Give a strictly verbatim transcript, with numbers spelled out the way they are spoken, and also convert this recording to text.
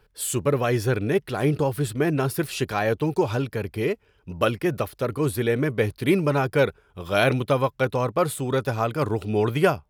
Supervisor نے client office میں نہ صرف شکایتوں کو حل کر کے بلکہ دفتر کو ضلع میں بہترین بنا کر غیر متوقع طور پر صورت حال کا رخ موڑ دیا۔